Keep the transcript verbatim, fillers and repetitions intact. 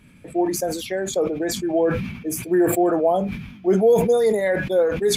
forty cents a share, so the risk reward is three or four to one. With Wolf Millionaire, the risk